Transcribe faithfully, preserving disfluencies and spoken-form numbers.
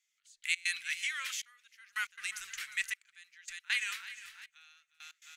And the heroes start with a treasure map that leads them to a mythic Avengers item. Uh, uh, uh,